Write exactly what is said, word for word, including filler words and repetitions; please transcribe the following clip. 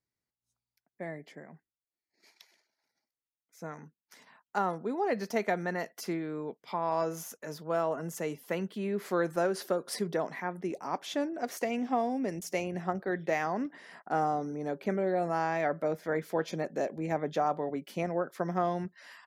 Very true. So, um, we wanted to take a minute to pause as well and say thank you for those folks who don't have the option of staying home and staying hunkered down. Um, you know, Kimberly and I are both very fortunate that we have a job where we can work from home.